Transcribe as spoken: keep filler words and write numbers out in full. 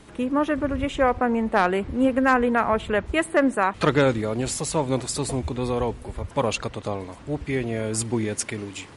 Może by ludzie się opamiętali, nie gnali na oślep. Jestem za. Tragedia, niestosowna w stosunku do zarobków, a porażka totalna. Łupienie zbójeckie ludzi.